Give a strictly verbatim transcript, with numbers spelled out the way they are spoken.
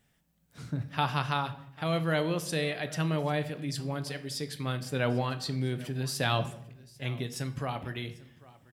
Ha ha ha. However, I will say I tell my wife at least once every six months that I want to move to the south and get some property.